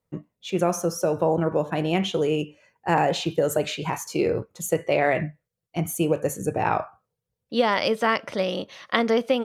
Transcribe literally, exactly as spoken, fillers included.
she's also so vulnerable financially. Uh, she feels like she has to to sit there and and see what this is about. Yeah, exactly. And I think